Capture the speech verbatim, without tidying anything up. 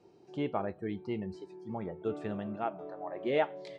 par l'actualité, même si effectivement il y a d'autres phénomènes graves, notamment la guerre.